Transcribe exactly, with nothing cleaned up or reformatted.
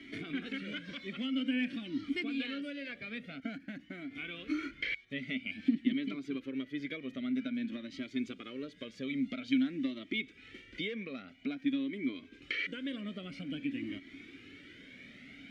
¿Y cuándo te dejan? Cuando no duele la cabeza. Claro. I a més de la seva forma física, el Bustamante també ens va deixar sense paraules pel seu impressionant do de pit. Tiembla, Plácido Domingo. Dame la nota más alta que tenga.